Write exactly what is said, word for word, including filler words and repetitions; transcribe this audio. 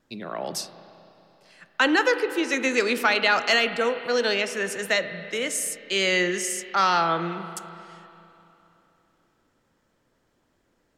year old. Another confusing thing that we find out, and I don't really know the answer to this, is that this is um,